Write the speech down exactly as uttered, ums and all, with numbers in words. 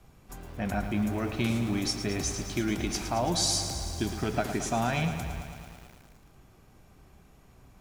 And I've been working with the securities house to product design.